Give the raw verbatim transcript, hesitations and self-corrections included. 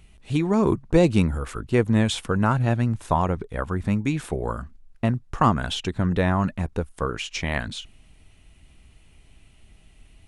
He wrote begging her forgiveness for not having thought of everything before and promised to come down at the first chance.